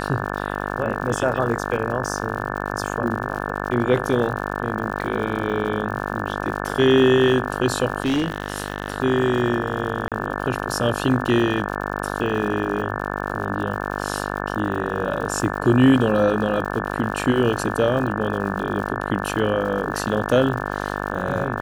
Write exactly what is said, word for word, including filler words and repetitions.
Ouais, mais ça rend l'expérience euh, du fun. Exactement. Et donc, euh, donc j'étais très très surpris. Très. Euh, après, je, c'est un film qui est très. Comment dire, qui est assez connu dans la dans la pop culture, et cetera. Du moins dans, le, dans la pop culture euh, occidentale. Euh,